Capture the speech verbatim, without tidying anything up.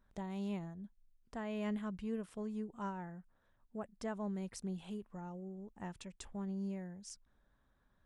Diane, Diane, how beautiful you are. What devil makes me hate Raoul after twenty years?